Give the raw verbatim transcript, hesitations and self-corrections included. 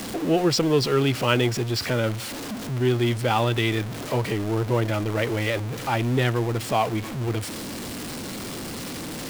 what were some of those early findings that just kind of really validated, okay, we're going down the right way, and I never would have thought we would have